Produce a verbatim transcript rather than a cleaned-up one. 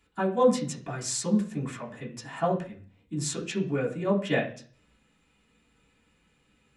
I wanted to buy something from him to help him in such a worthy object.